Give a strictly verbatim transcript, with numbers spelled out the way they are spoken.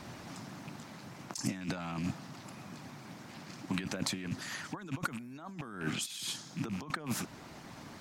And um, we'll get that to you. We're in the book of Numbers, the book of